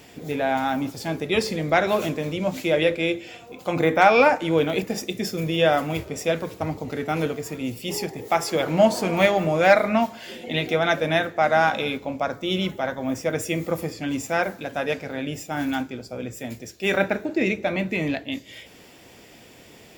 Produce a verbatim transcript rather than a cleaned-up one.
de la administración anterior, sin embargo entendimos que había que concretarla y bueno, este es, este es un día muy especial porque estamos concretando lo que es el edificio, este espacio hermoso, nuevo, moderno, en el que van a tener para eh, compartir y para, como decía recién, profesionalizar la tarea que realizan ante los adolescentes, que repercute directamente en la... En,